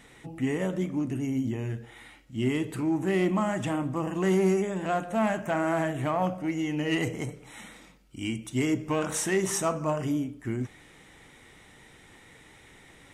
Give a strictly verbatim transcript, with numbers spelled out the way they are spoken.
Pierre des Goudrilles, j'ai trouvé ma jamborlée, ratata, Jean Couinet, et t'y est porcé sa barrique.